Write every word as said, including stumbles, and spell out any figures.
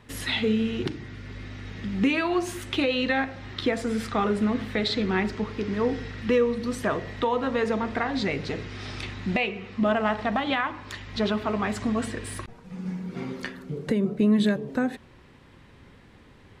E Deus queira que essas escolas não fechem mais, porque, meu Deus do céu, toda vez é uma tragédia. Bem, bora lá trabalhar, já já eu falo mais com vocês. O tempinho já tá...